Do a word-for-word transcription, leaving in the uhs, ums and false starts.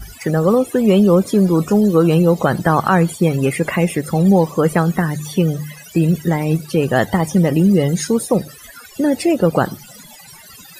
使得俄罗斯原油进入中俄原油管道二线，也是开始从漠河向大庆临来这个大庆的林园输送。那这个管